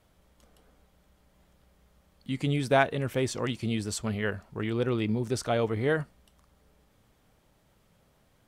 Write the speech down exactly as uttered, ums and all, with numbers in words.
You can use that interface, or you can use this one here, where you literally move this guy over here.